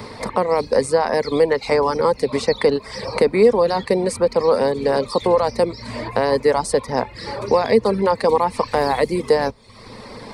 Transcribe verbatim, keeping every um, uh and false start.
تقرب الزائر من الحيوانات بشكل كبير، ولكن نسبة الخطورة تم دراستها. وأيضا هناك مرافق عديدة